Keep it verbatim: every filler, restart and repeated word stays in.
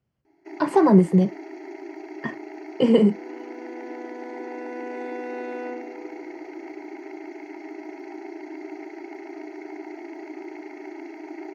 あ、そうなんですね。あ。